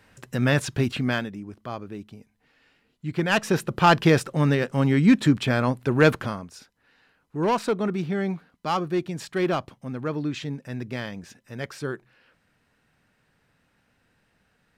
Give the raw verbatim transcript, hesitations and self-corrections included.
Emancipate Humanity with Bob Avakian. You can access the podcast on the on your YouTube channel, The RevComs. We're also going to be hearing Bob Avakian straight up on the revolution and the gangs, an excerpt